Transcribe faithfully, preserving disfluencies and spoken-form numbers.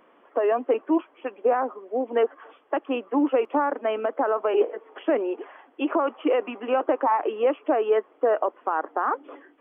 stojącej tuż przy drzwiach głównych takiej dużej, czarnej, metalowej skrzyni. I choć biblioteka jeszcze jest otwarta,